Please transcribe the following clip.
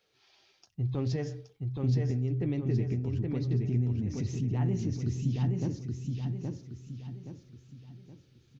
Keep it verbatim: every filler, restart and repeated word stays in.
Entonces, entonces, independientemente de que por supuesto tienen necesidades específicas, específicas, específicas,